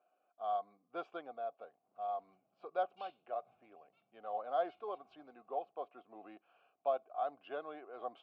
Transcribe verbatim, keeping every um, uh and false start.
um, this thing and that thing. Um, so that's my gut feeling, you know, and I still haven't seen the new Ghostbusters movie, but I'm generally, as I'm